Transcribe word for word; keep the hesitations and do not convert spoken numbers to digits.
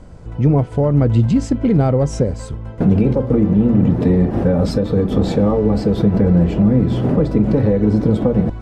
de uma forma de disciplinar o acesso. Ninguém está proibindo de ter é, acesso à rede social ou acesso à internet, não é isso. Mas tem que ter regras e transparência.